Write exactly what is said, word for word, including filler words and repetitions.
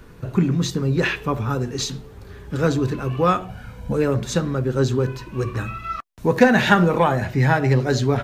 كل مسلم يحفظ هذا الاسم، غزوة الأبواء، وأيضا تسمى بغزوة ودان. وكان حامل الراية في هذه الغزوة